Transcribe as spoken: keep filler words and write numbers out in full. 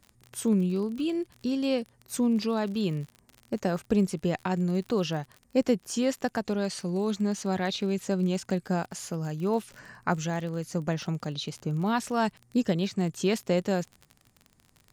цуньюбин или цунжуабин. Это, в принципе, одно и то же. Это тесто, которое сложно сворачивается в несколько слоев, обжаривается в большом количестве масла. И, конечно, тесто — это